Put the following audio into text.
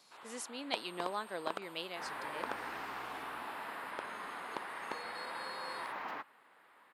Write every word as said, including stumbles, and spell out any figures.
Does this mean that you no longer love your mate as you did?